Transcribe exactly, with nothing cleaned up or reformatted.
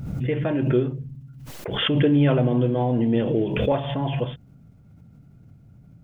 Stéphane Peu, pour soutenir l'amendement numéro trois cent soixante.